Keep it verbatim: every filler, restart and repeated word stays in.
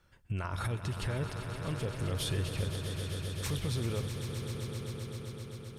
Nachhaltigkeit und Wettbewerbsfähigkeit. Fußball ist wieder